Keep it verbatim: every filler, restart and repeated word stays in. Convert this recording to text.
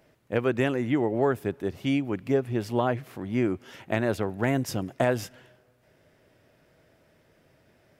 Evidently, you were worth it, that He would give His life for you. And as a ransom, as